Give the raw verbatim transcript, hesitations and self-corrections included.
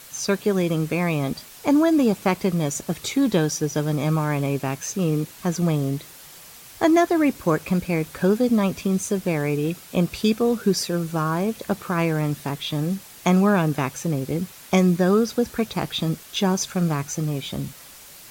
circulating variant and when the effectiveness of two doses of an mRNA vaccine has waned. Another report compared COVID nineteen severity in people who survived a prior infection and were unvaccinated, and those with protection just from vaccination.